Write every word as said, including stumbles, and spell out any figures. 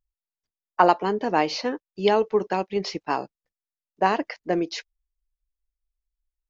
A la planta baixa hi ha el portal principal, d'arc de mig punt.